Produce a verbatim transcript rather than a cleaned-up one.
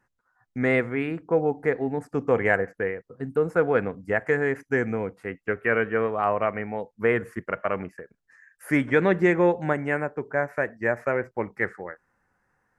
Me vi como que unos tutoriales de eso. Entonces, bueno, ya que es de noche, yo quiero yo ahora mismo ver si preparo mi cena. Si yo no llego mañana a tu casa, ya sabes por qué fue.